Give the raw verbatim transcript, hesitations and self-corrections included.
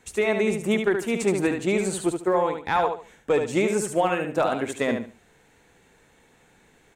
understand these deeper teachings that Jesus was throwing out, but Jesus wanted him to understand